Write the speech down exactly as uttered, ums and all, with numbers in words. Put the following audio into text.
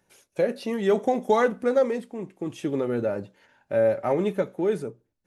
Certinho, e eu concordo plenamente com, contigo, na verdade. É, a única coisa